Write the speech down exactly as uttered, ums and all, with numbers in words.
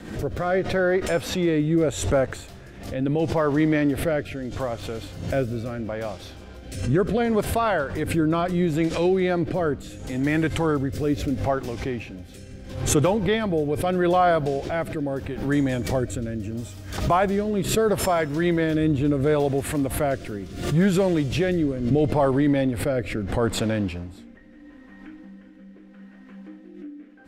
Proprietary F C A U S specs and the Mopar remanufacturing process as designed by us. You're playing with fire if you're not using O E M parts in mandatory replacement part locations. So don't gamble with unreliable aftermarket reman parts and engines. Buy the only certified reman engine available from the factory. Use only genuine Mopar remanufactured parts and engines.